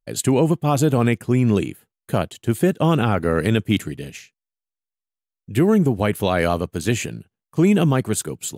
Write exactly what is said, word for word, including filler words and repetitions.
as to oviposit on a clean leaf, cut to fit on agar in a petri dish. During the whitefly oviposition, clean a microscope slide.